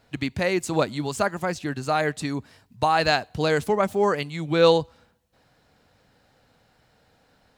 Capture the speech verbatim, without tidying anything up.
to be paid. So what? You will sacrifice your desire to buy that Polaris four by four, and you will